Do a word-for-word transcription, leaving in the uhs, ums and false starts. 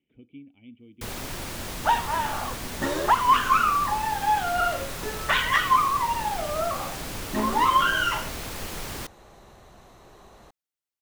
cooking. I enjoy doing it.